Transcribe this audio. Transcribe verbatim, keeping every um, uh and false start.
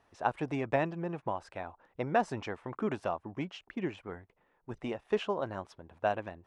After the abandonment of Moscow, a messenger from Kutuzov reached Petersburg with the official announcement of that event.